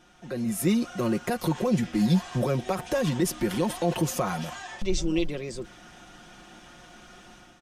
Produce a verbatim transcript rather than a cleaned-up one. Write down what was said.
Organisé dans les quatre coins du pays pour un partage d'expériences entre femmes. Des journées de réseau.